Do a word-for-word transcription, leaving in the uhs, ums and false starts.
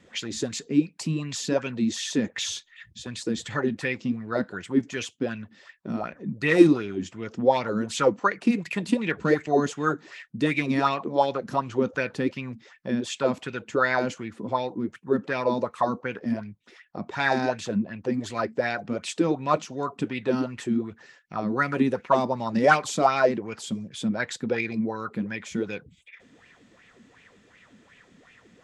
actually since eighteen seventy-six, since they started taking records. We've just been uh, deluged with water. And so pray, keep, continue to pray for us. We're digging out all that comes with that, taking uh, stuff to the trash. We've hauled, we've ripped out all the carpet and uh, pads and, and things like that, but still much work to be done to uh, remedy the problem on the outside with some, some excavating work and make sure that